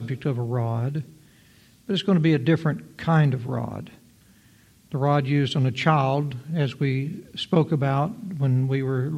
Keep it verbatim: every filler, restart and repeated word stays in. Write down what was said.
subject of a rod, but it's going to be a different kind of rod. The rod used on a child, as we spoke about when we were